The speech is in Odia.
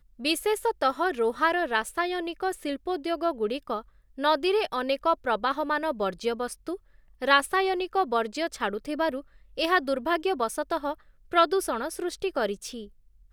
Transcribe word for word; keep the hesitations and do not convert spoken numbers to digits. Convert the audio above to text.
ବିଶେଷତଃ ରୋହାର ରାସାୟନିକ ଶିଳ୍ପୋଦ୍ୟୋଗଗୁଡ଼ିକ ନଦୀରେ ଅନେକ ପ୍ରବାହମାନ ବର୍ଜ୍ୟବସ୍ତୁ, ରାସାୟନିକ ବର୍ଜ୍ୟ ଛାଡ଼ୁଥିବାରୁ ଏହା ଦୁର୍ଭାଗ୍ୟବଶତଃ ପ୍ରଦୂଷଣ ସୃଷ୍ଟି କରିଛି ।